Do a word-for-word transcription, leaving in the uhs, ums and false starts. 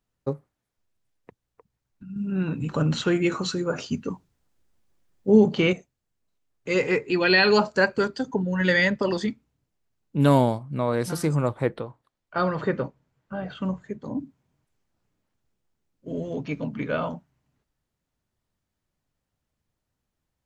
Mm, y cuando soy viejo soy bajito. Uh, ¿qué? Eh, eh, igual es algo abstracto esto, es como un elemento, algo así. No, no, eso sí es un objeto. Ah, un objeto. Ah, es un objeto. Uh, qué complicado.